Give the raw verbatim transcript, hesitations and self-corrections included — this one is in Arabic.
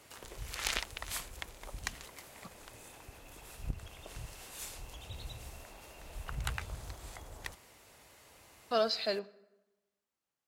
خلاص حلو.